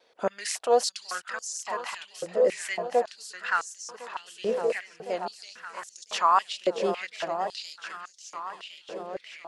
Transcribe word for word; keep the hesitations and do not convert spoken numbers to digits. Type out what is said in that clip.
Her mistrust Tortoise had presented to the house of Penny as the charge that he had been taken.